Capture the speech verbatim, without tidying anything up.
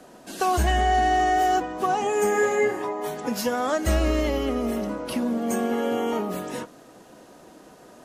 तो है पर जाने क्यों